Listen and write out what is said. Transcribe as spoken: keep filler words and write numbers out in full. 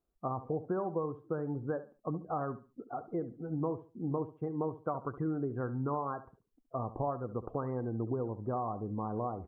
uh, fulfill those things that are uh, in most most most opportunities are not uh, part of the plan and the will of God in my life.